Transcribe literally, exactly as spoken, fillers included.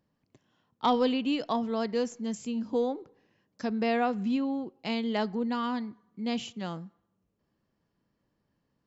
Our Lady of Lourdes Nursing Home, Canberra View and Laguna National.